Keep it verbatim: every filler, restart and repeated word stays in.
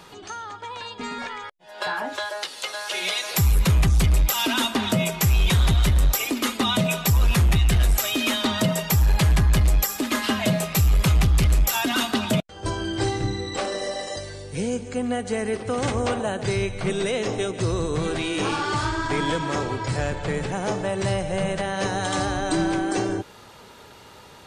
एक नजर तोला देख ले तो गोरी, दिल में उठत हवे लहरा।